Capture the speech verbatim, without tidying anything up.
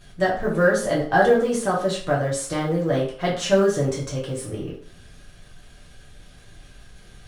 That perverse and utterly selfish brother Stanley Lake had chosen to take his leave.